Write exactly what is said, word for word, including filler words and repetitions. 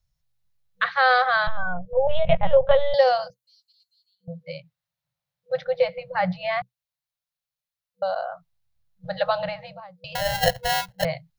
हाँ हाँ हाँ, वो ये कैसे लोकल होते हैं। कुछ कुछ ऐसी भाजियां हैं, अ, मतलब अंग्रेजी भाजी है।